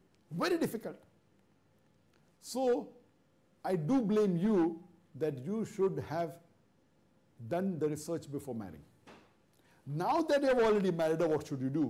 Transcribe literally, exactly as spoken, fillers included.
Very difficult. So I do blame you that you should have done the research before marrying. Now that you have already married, what should you do?